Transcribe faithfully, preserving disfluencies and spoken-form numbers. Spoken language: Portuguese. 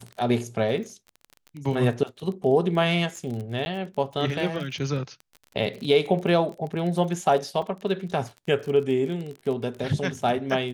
AliExpress. Boa. Mas é tudo, tudo podre, mas assim, né? Importante Irrelevante, é... exato. É, e aí comprei, comprei um Zombicide só pra poder pintar a miniatura dele, que eu detesto Zombicide, mas